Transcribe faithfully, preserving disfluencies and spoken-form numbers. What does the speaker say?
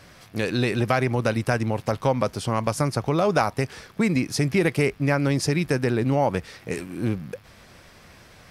Le, le varie modalità di Mortal Kombat sono abbastanza collaudate, quindi sentire che ne hanno inserite delle nuove eh,